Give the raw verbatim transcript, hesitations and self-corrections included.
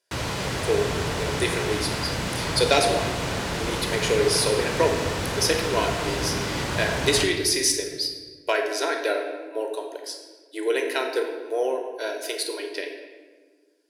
for you know, different reasons. So that's one. We need to make sure it's solving a problem. The second one is uh, distributed systems, by design, they're more complex. You will encounter more uh, things to maintain.